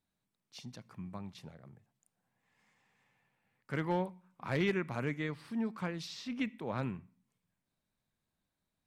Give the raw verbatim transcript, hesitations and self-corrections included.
진짜 금방 지나갑니다. 그리고 아이를 바르게 훈육할 시기 또한